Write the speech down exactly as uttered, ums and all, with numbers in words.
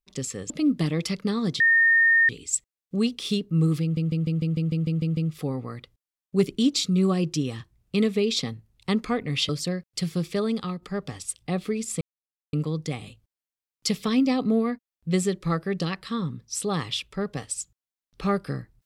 practices, better technologies. We keep moving bing, bing, bing, bing, bing, bing, bing, bing, bing, forward. With each new idea, innovation, and partnership closer to fulfilling our purpose every single day. To find out more, visit parker dot com slash purpose. Parker,